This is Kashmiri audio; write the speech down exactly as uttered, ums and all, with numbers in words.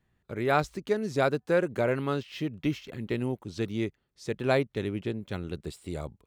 ریاستہٕ کٮ۪ن زِیٛادٕ تر گَرن منٛز چھِ ڈِش اینٹینا ہُک ذٔریعہٕ سیटेلائٹ ٹیلی ویژن چینلہٕ دٔستِیاب۔